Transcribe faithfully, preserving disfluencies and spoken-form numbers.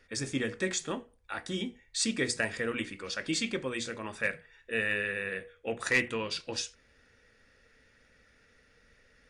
Es decir, el texto aquí sí que está en jeroglíficos. Aquí sí que podéis reconocer eh, objetos, os